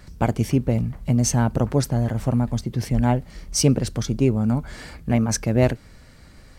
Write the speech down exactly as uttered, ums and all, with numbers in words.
participen en esa propuesta de reforma constitucional siempre es positivo, ¿no? No hay más que ver